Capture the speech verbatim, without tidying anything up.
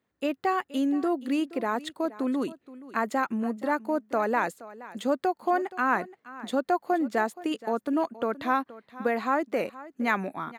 ᱮᱴᱟᱜ ᱤᱱᱫᱳᱼᱜᱨᱤᱠ ᱨᱟᱡᱽ ᱠᱚ ᱛᱩᱞᱩᱡ ᱟᱡᱟᱜ ᱢᱩᱫᱽᱨᱟ ᱠᱚ ᱛᱚᱞᱟᱥ ᱡᱷᱚᱛᱚᱠᱷᱚᱱ ᱟᱨ ᱡᱷᱚᱛᱚᱠᱷᱚᱱ ᱡᱟᱹᱥᱛᱤ ᱚᱛᱱᱚᱜ ᱴᱚᱴᱷᱟ ᱵᱮᱲᱦᱟᱣᱛᱮ ᱧᱟᱢᱚᱜᱼᱟ ᱾